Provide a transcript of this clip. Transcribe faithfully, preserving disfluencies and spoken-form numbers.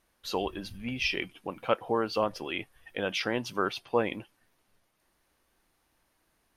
The capsule is V-shaped when cut horizontally in a transverse plane.